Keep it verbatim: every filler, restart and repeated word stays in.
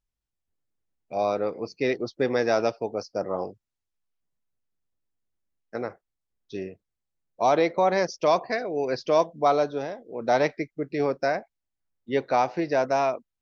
और उसके उस पे मैं ज्यादा फोकस कर रहा हूँ, है ना। जी। और एक और है, स्टॉक है, वो स्टॉक वाला जो है वो डायरेक्ट इक्विटी होता है। ये काफी ज्यादा